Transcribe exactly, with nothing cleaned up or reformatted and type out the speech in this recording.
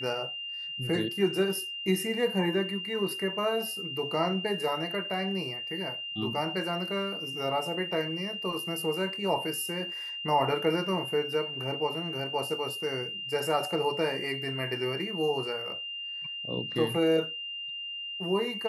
था। फिर जी। क्यों जस्ट इसीलिए खरीदा क्योंकि उसके पास दुकान पे जाने का टाइम नहीं है, ठीक है, हाँ। दुकान पे जाने का जरा सा भी टाइम नहीं है, तो उसने सोचा कि ऑफिस से मैं ऑर्डर कर देता हूँ, फिर जब घर पहुंचूंगा घर पहुंचते पहुंचते जैसे आजकल होता है एक दिन में डिलीवरी वो हो जाएगा। ओके। तो फिर वही